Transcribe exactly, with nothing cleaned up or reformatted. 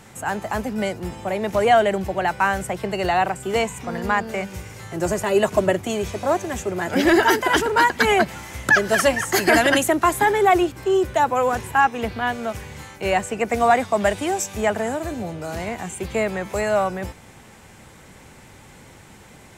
Antes, antes me, por ahí me podía doler un poco la panza, hay gente que le agarra acidez con el mate. Entonces ahí los convertí, dije, probate una yerba mate. ¡Me encanta la yerba mate! Entonces, y que también me dicen, pasame la listita por WhatsApp y les mando. Eh, así que tengo varios convertidos y alrededor del mundo, ¿eh? Así que me puedo... Me,